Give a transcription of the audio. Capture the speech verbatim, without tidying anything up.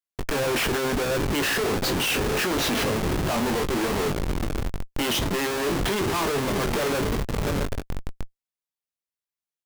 Schröder és Scholz is, Scholz is a támogatója volt. És két-háromnak kellett